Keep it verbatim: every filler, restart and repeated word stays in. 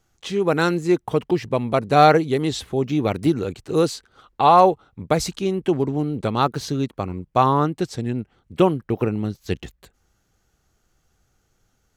چھِ ونان زِ خۄدکش بمبردار، ییٚمِس فوجی وردی لٲگِتھ ٲس، آو بسہِ کِنۍ تہٕ وُڑوُن دھماکہٕ سۭتۍ پنُن پان تہٕ ژھنِن دۄن ٹُکرن منٛز ژٔٹِتھ۔